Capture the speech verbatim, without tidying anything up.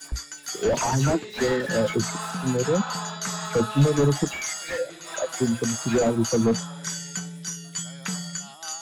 ahlak ve etik kısımları topluma göre çok aslında bir Avrupalı